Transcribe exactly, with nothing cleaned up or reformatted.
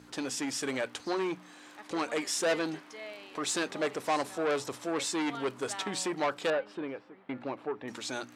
Tennessee sitting at twenty point eight seven percent to make the Final Four as the four seed, with the two seed Marquette sitting at sixteen point one four percent.